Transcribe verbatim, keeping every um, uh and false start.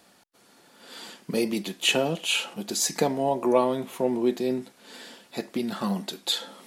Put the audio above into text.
Maybe the church, with the sycamore growing from within, had been haunted.